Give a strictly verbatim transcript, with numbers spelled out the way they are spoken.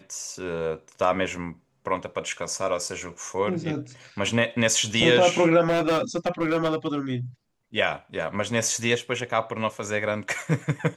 está mesmo pronta para descansar, ou seja o que for. E- Exato. mas ne- nesses Só está dias. programada, só está programada para dormir. Yeah, yeah, mas nesses dias depois acabo por não fazer grande,